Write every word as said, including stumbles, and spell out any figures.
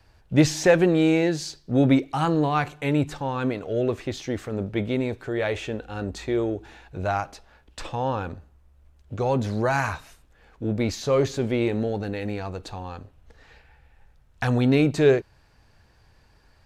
This seven years will be unlike any time in all of history from the beginning of creation until that time. God's wrath will be so severe more than any other time. And we need to